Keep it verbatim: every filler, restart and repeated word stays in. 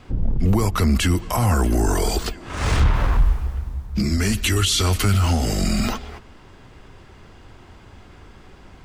Welcome to our world. Make yourself at home.